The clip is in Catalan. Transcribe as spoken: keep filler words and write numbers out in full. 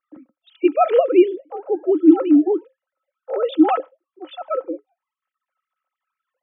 Si per l'abril no ha cucut ningú, o és mort o s'ha perdut.